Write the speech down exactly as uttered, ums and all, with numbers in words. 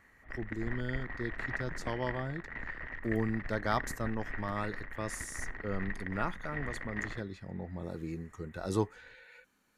Probleme der Kita Zauberwald. Und da gab's dann noch mal etwas, ähm, im Nachgang, was man sicherlich auch noch mal erwähnen könnte. Also